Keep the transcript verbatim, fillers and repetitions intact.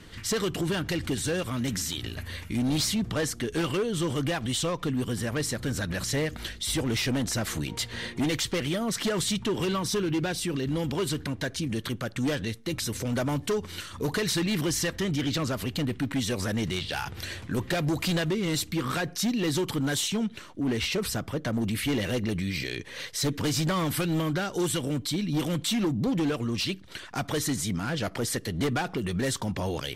s'est retrouvé en quelques heures en exil. Une issue presque heureuse au regard du sort que lui réservaient certains adversaires sur le chemin de sa fuite. Une expérience qui a aussitôt relancé le débat sur les nombreuses tentatives de tripatouillage des textes fondamentaux auxquels se livrent certains dirigeants africains depuis plusieurs années déjà. Le cas burkinabé inspirera-t-il les autres nations où les chefs s'apprêtent à modifier les règles du jeu? Ces présidents en fin de mandat oseront-ils, iront-ils au bout de leur logique après ces images, après cette débâcle de Blaise Compaoré?